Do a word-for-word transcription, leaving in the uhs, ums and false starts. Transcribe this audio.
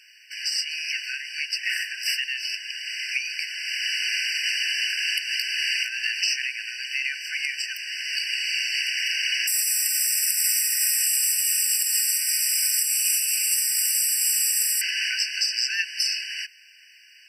This is it.